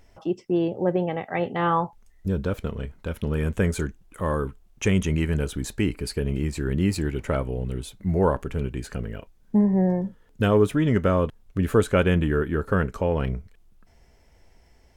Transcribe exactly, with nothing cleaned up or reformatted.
lucky to be living in it right now. Yeah, definitely. Definitely. And things are, are changing even as we speak. It's getting easier and easier to travel, and there's more opportunities coming up. Mm-hmm. Now, I was reading about when you first got into your, your current calling,